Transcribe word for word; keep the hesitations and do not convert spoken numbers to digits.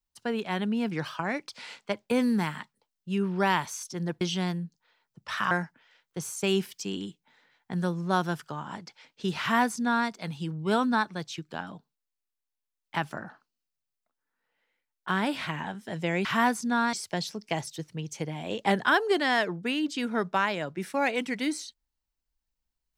by the enemy of your heart, that in that you rest in the vision, the power, the safety, and the love of God. He has not and he will not let you go, ever. I have a very has not special guest with me today, and I'm going to read you her bio before I introduce